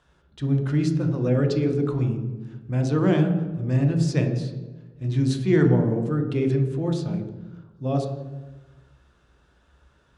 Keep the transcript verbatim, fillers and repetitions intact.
To increase the hilarity of the queen, Mazarin, a man of sense, and whose fear, moreover, gave him foresight, lost